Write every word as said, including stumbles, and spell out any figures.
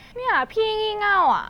เนี่ยพี่งี่เง่าอ่ะ